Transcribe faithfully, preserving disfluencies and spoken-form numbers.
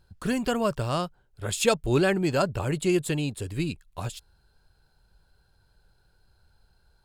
Ukraine తర్వాత Russia Poland మీద దాడి చేయొచ్చని చదివి ఆశ్చర్యపోయాను.